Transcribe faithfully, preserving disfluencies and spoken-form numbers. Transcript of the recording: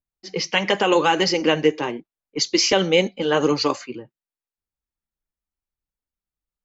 estan catalogades en gran detall, especialment en la drosòfila.